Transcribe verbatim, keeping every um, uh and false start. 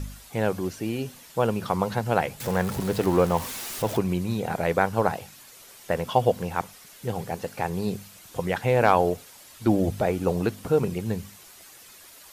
ให้เราดูซิว่าเรามีความมั่งคั่งเท่าไหร่ตรงนั้นคุณก็จะรู้แล้วเนาะว่าคุณมีหนี้อะไรบ้างเท่าไหร่แต่ในข้อหกนี่ครับเรื่องของการจัดการหนี้ผมอยากให้เราดูไปลงลึกเพิ่มอีกนิดนึง